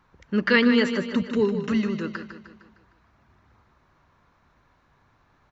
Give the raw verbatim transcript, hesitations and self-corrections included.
Наконец-то, тупой ублюдок!